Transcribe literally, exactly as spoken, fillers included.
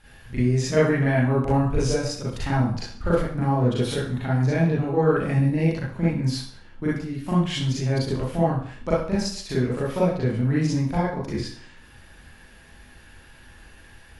Bees, every man were born possessed of talent, perfect knowledge of certain kinds, and, in a word, an innate acquaintance with the functions he has to perform, but destitute of reflective and reasoning faculties.